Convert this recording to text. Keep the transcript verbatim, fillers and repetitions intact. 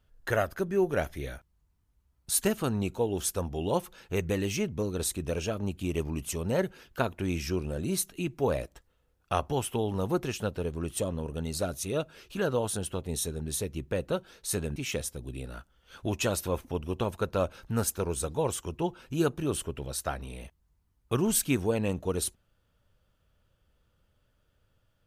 Кратка биография. Стефан Николов Стамболов е бележит български държавник и революционер, както и журналист и поет. Апостол на вътрешната революционна организация хиляда осемстотин седемдесет и пета до седемдесет и шеста година. Участва в подготовката на Старозагорското и Априлското въстание. Руски военен кореспондент.